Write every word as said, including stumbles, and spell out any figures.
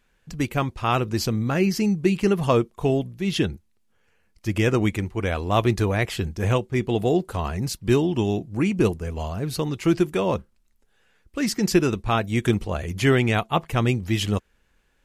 to become part of this amazing beacon of hope called Vision. Together we can put our love into action to help people of all kinds build or rebuild their lives on the truth of God. Please consider the part you can play during our upcoming Vision.